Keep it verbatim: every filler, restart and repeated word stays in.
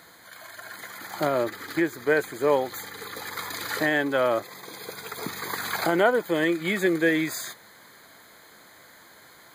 uh, gives the best results. And uh, another thing, using these